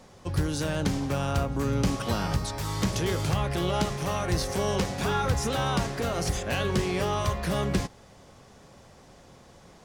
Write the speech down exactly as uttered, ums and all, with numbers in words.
and vibrant clowns, to your parking lot parties full of pirates like us, and we all come to